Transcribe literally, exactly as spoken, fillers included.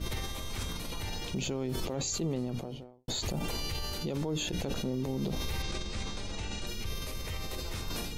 Джой, прости меня, пожалуйста. Я больше так не буду.